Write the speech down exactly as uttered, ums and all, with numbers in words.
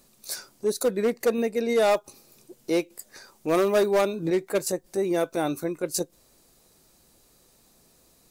तो इसको डिलीट करने के लिए आप एक वन बाई वन डिलीट कर सकते हैं, यहाँ पे अनफ्रेंड कर सकते